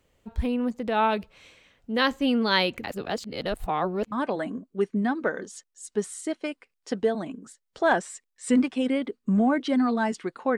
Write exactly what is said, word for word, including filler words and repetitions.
playing with the dog. Nothing like modeling with numbers specific to Billings, plus syndicated, more generalized recording.